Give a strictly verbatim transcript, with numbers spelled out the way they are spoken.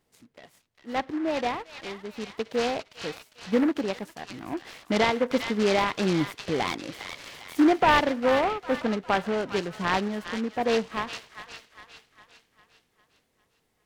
La primera es decirte que pues, yo no me quería casar, ¿no? No era algo que estuviera en mis planes. Sin embargo, pues con el paso de los años con mi pareja,